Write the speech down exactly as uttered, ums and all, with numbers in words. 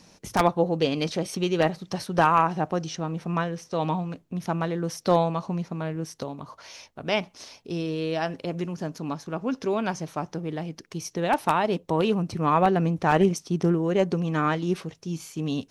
stava poco bene, cioè si vedeva era tutta sudata, poi diceva mi fa male lo stomaco, mi mi fa male lo stomaco, mi fa male lo stomaco. Va bene, e a- è venuta insomma sulla poltrona, si è fatto quella che, che si doveva fare e poi continuava a lamentare questi dolori addominali fortissimi.